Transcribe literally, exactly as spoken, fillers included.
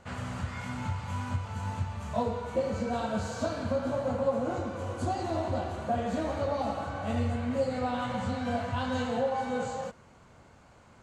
Ook deze dames zijn vertrokken voor hun tweede ronde bij de Zilveren Bal. En in de middenbaan zien we aan de Hollanders